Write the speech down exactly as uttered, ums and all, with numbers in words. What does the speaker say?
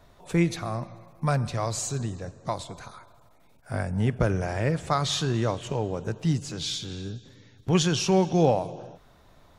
非常慢条斯理地告诉他：哎，你本来发誓要做我的弟子时，不是说过